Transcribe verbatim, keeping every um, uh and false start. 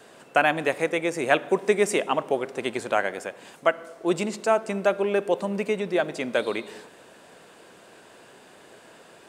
তারা আমি দেখাইতে গেছি, হেল্প করতে গেছি, আমার পকেট থেকে কিছু টাকা গেছে। বাট ওই জিনিসটা চিন্তা করলে প্রথম দিকে যদি আমি চিন্তা করি,